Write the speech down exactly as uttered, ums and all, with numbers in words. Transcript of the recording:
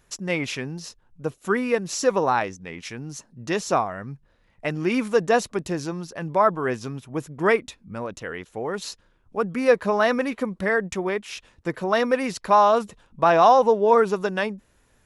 nations, the free and civilized nations, disarm and leave the despotisms and barbarisms with great military force would be a calamity compared to which the calamities caused by all the wars of the nineteenth